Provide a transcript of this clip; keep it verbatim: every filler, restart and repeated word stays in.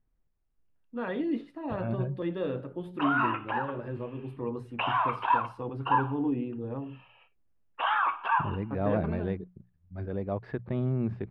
Não, aí a gente tá, tô, tô ainda, tá construindo ainda, né? Ela resolve alguns problemas simples de classificação, mas eu quero evoluir, não é? É legal, Até é, mas, pra. le- mas é legal que você tem, você